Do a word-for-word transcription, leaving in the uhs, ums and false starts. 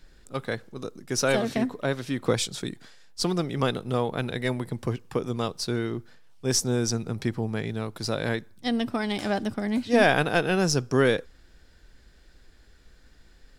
Okay, well, because I have okay? a few, I have a few questions for you. Some of them you might not know, and again, we can put put them out to listeners and, and people who may know, because I, I in the coronation about the coronation. Yeah, and, and and as a Brit,